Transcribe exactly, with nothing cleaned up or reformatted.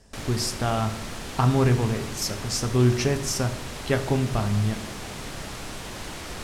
questa amorevolezza, questa dolcezza che accompagna